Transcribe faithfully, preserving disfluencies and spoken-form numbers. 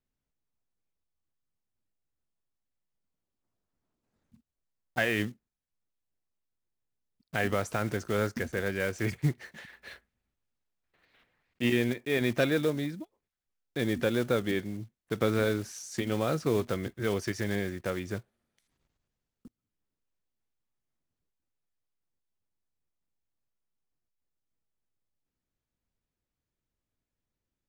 Hay, hay bastantes cosas que hacer allá, sí. ¿Y en, en Italia es lo mismo? ¿En Italia también te pasa así nomás o también, o si se necesita visa?